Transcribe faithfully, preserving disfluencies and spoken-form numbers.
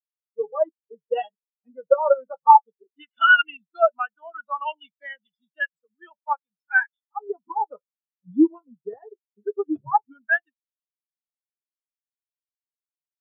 Your wife is dead, and your daughter is a prostitute. The economy is good. My daughter's on OnlyFans, and she's getting some real fucking tracks. I'm your brother. You want me dead? Is this what you want? You invented